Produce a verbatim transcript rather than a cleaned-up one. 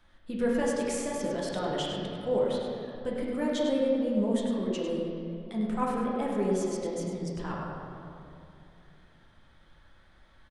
He professed excessive astonishment, of course, but congratulated me most cordially and proffered every assistance in his power.